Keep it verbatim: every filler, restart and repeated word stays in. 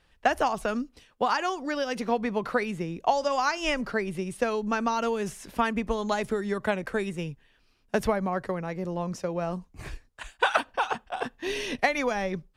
That's awesome. Well, I don't really like to call people crazy, although I am crazy. So my motto is find people in life who are you're kind of crazy. That's why Marco and I get along so well. Anyway,